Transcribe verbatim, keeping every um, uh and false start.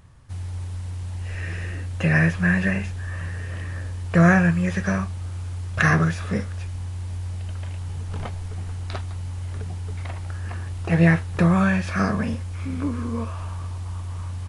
Today's Mondays. Dora Musical. Powers Fruit. Then we have Dora's Halloween.